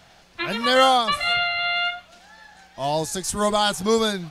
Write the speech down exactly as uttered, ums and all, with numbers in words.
And they're off. All six robots moving